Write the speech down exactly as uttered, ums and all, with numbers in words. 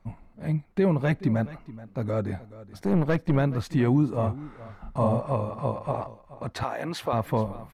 Ikke? Det er jo en rigtig mand, der gør det. Det er en rigtig mand, der stiger ud og, og, og, og, og, og tager ansvar for,